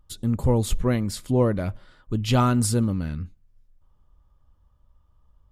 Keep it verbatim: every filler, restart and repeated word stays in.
in Coral Springs, Florida, with John Zimmerman.